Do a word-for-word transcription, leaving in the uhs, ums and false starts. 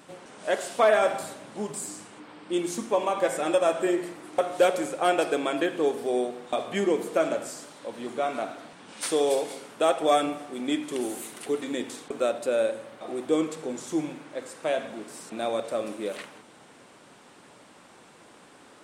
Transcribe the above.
expired goods in supermarkets and other things, that is under the mandate of uh, Bureau of Standards of Uganda. So that one we need to coordinate so that uh, we don't consume expired goods in our town here.